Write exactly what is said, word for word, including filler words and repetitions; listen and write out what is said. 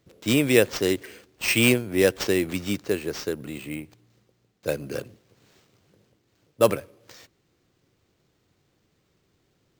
tým viacej, čím viacej vidíte, že se blíží ten den. Dobre.